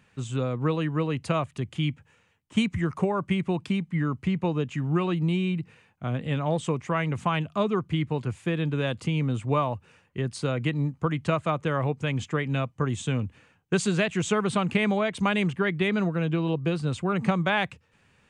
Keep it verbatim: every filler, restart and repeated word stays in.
It's uh, really, really tough to keep keep your core people, keep your people that you really need, uh, and also trying to find other people to fit into that team as well. It's uh, getting pretty tough out there. I hope things straighten up pretty soon. This is At Your Service on K M O X. My name's Greg Damon. We're going to do a little business. We're going to come back.